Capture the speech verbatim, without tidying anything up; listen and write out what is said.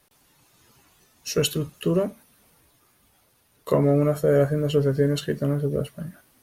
Su estructura como una federación de asociaciones gitanas de toda España.